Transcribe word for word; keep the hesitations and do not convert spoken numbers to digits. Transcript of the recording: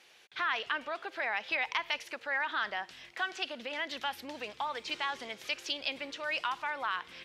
Hi, I'm Brooke Caprera here at F X Caprera Honda. Come take advantage of us moving all the two thousand sixteen inventory off our lot.